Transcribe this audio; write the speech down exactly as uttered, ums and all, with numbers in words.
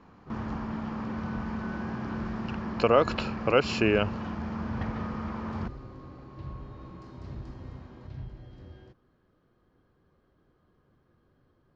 Тракт Россия.